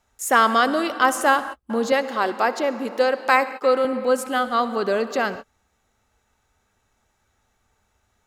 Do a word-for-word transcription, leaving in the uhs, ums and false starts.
सामानूय आसा म्हजें घालपाचें भितर पॅक करून बसलां हांव वदळच्यान.